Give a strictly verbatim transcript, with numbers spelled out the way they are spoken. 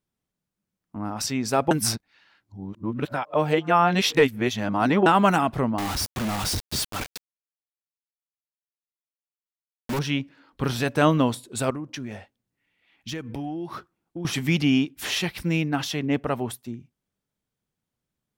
Asi zaponc. Dobrá, ohejňá než teď běžem, a neulámaná pro nás, pro nás smrt. Boží prozřetelnost zaručuje, že Bůh už vidí všechny naše nepravosti.